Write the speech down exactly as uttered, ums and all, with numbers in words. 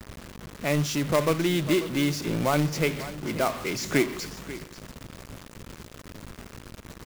And she probably did this in one take without a script.